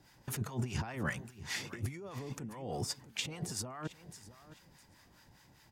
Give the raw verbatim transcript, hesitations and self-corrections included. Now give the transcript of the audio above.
difficulty hiring. If you have open roles, chances are